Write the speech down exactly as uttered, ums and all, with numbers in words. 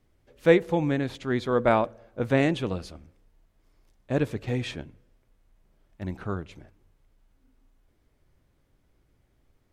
Faithful ministries are about evangelism, edification, and encouragement.